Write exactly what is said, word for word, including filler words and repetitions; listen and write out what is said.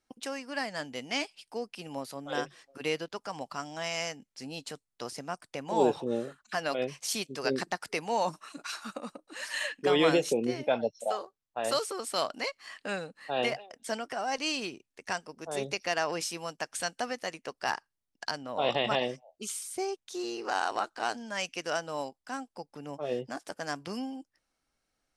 ちょいぐらいなんでね、飛行機もそんなはい。グレードとかも考えずに、ちょっと狭くてそうでも、すね。あの、はい。シートが全然硬くても我余裕ですよ、2慢して、時間だったら。そう、はい。そうそうそうね。うん。で、はい。その代わり、韓国着いはい。てから美味しいもんたくさん食べたりとか、あはいの、まあ、はいはい。一世紀はわかんないけど、あの、韓国の、はい。なんだったかな、文